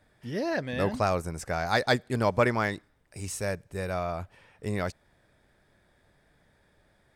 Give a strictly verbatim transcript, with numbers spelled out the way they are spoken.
Yeah, man. No clouds in the sky. I, I you know, a buddy of mine, he said that, uh, you know,